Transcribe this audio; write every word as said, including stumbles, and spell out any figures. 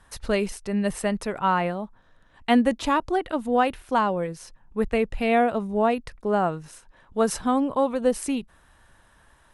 placed in the center aisle, and the chaplet of white flowers with a pair of white gloves was hung over the seat.